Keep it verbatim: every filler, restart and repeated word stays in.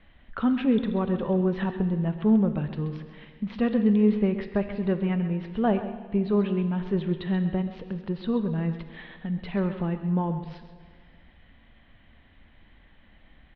Contrary to what had always happened in their former battles, instead of the news they expected of the enemy's flight, these orderly masses returned thence as disorganized and terrified mobs.